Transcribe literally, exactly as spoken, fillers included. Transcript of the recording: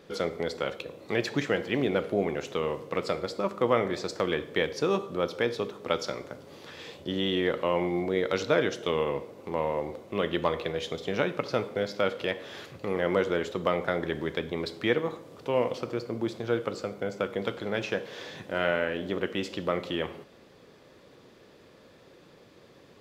процентные ставки. На текущий момент времени напомню, что процентная ставка в Англии составляет пять целых двадцать пять сотых процента. И э, мы ожидали, что э, многие банки начнут снижать процентные ставки. Мы ожидали, что Банк Англии будет одним из первых, кто, соответственно, будет снижать процентные ставки. Но так или иначе, э, европейские банки